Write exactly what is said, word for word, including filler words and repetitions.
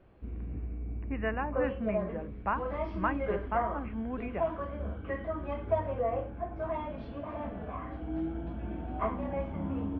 Qui de l'ase es menja el pa, mai de fam es morirà. 교통약자 배려에 협조하여 주시기 바랍니다. 안내 말씀드립니다.